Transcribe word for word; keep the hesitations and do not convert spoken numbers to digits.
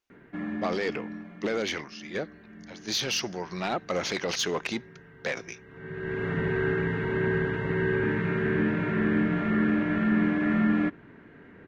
Valero, ple de gelosia, es deixa subornar per a fer que el seu equip perdi.